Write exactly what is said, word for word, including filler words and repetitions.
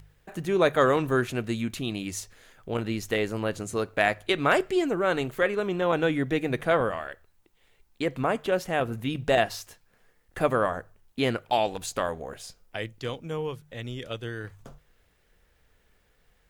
have to do like our own version of the Utinis one of these days on Legends Look Back. It might be in the running. Freddie, let me know. I know you're big into cover art. It might just have the best cover art in all of Star Wars. I don't know of any other